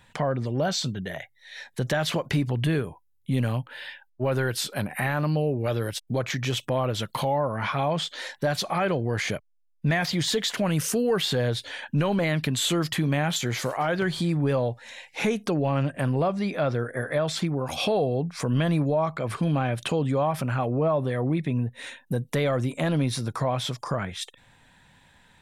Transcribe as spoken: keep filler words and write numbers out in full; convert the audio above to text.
part of the lesson today, that that's what people do, you know, whether it's an animal, whether it's what you just bought as a car or a house, that's idol worship. Matthew six twenty-four says, no man can serve two masters, for either he will hate the one and love the other, or else he will hold, for many walk, of whom I have told you often how well they are weeping, that they are the enemies of the cross of Christ.